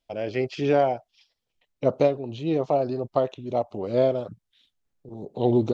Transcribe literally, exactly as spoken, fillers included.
Cara, a gente já, já pega um dia, vai ali no Parque Ibirapuera, um, um lugar